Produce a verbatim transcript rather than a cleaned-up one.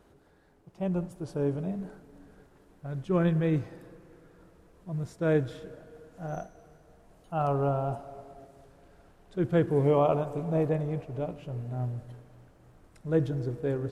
attendance this evening. Uh, joining me on the stage uh, are uh, two people who I don't think need any introduction, um, legends of their